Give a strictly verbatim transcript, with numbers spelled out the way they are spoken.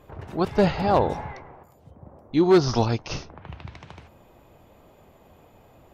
What the hell? It was like...